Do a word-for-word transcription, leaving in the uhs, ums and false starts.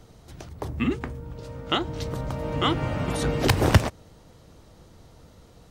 Hmm? Huh? Huh? What's up?